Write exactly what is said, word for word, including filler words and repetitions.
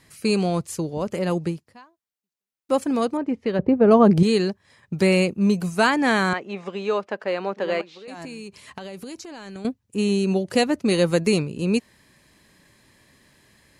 או צורות, אלא הוא בעיקר באופן מאוד מאוד יצירתי ולא רגיל, במגוון העבריות הקיימות. הרי העברית, היא, הרי העברית שלנו היא מורכבת מרבדים. היא